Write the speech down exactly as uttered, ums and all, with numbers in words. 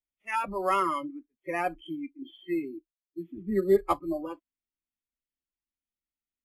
tab around with the tab key, you can see this is the up in the left